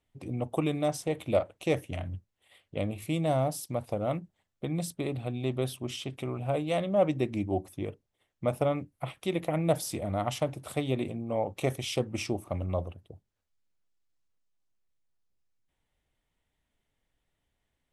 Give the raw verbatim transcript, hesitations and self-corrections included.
إنه كل الناس هيك، لا. كيف يعني؟ يعني في ناس مثلا بالنسبة لها اللبس والشكل والهاي يعني ما بدققوا كثير. مثلا أحكي لك عن نفسي أنا عشان تتخيلي إنه كيف الشاب بشوفها من نظرته.